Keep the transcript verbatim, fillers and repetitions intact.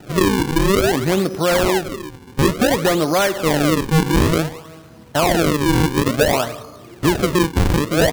and him the praise. We could have done the right thing. How would it be? Why?